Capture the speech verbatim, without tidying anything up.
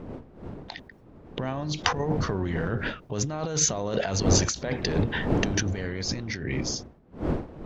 Brown's pro career was not as solid as was expected due to various injuries.